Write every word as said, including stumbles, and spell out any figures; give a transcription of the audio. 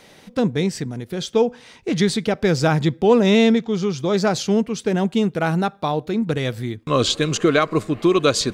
também se manifestou e disse que, apesar de polêmicos, os dois assuntos terão que entrar na pauta em breve. Nós temos que olhar para o futuro da cidade.